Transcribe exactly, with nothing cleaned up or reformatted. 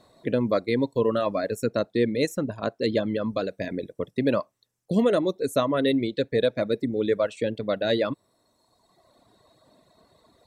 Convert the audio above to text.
ඉටම් වගේම කොරෝනා වෛරස තත්ත්වය මේ සඳහාත් යම් යම් බලපෑම් එල්ල කොට තිබෙනවා. කොහොම නමුත් සාමාන්‍යයෙන් මීට පෙර පැවති මූල්‍ය වර්ෂයන්ට වඩා යම්